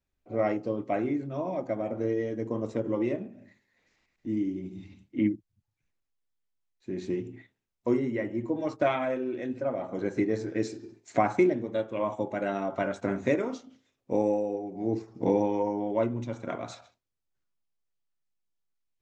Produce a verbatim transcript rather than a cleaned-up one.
por ahí todo el país, ¿no? Acabar de, de conocerlo bien. Y, y sí, sí. Oye, ¿y allí cómo está el, el trabajo? Es decir, ¿es, es fácil encontrar trabajo para, para extranjeros o, uf, o hay muchas trabas?